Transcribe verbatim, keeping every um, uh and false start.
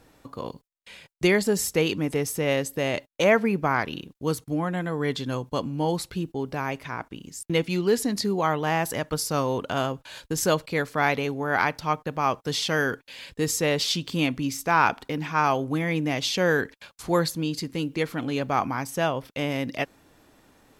There's a statement that says that everybody was born an original, but most people die copies. And if you listen to our last episode of the Self-Care Friday, where I talked about the shirt that says she can't be stopped and how wearing that shirt forced me to think differently about myself. And at